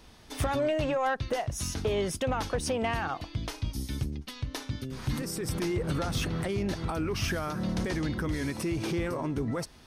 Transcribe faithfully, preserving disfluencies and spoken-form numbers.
From New York, this is Democracy Now! This is the Ras Ain Alusha Bedouin community here on the west